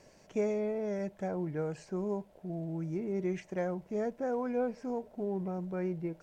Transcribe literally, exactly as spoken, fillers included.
Kėtę uliosukų ir ištraukėtę uliosukų labai dik.